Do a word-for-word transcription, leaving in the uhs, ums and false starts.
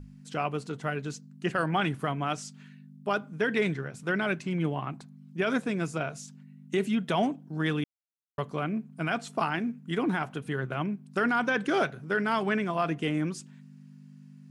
job is to try to just get our money from us, but they're dangerous. They're not a team you want. The other thing is this, if you don't really Brooklyn, and that's fine, you don't have to fear them. They're not that good. They're not winning a lot of games.